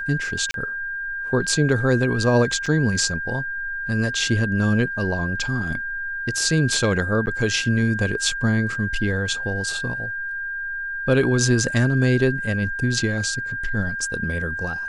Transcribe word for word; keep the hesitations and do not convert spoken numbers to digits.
interest her, for it seemed to her that it was all extremely simple, and that she had known it a long time. It seemed so to her because she knew that it sprang from Pierre's whole soul. But it was his animated and enthusiastic appearance that made her glad.